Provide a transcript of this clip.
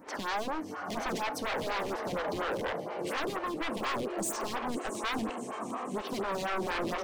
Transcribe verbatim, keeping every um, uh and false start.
time, and so that's what we're going to do. How do we provide a stagnant economy? We can no longer